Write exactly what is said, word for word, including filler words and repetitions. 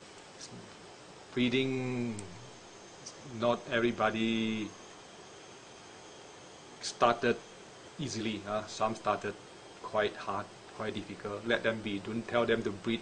Breathing, not everybody started easily. Uh, some started quite hard, quite difficult. Let them be. Don't tell them to breathe